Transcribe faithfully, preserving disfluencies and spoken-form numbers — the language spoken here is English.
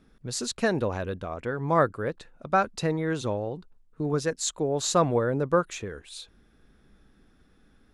Missus Kendall had a daughter, Margaret, about ten years old, who was at school somewhere in the Berkshires.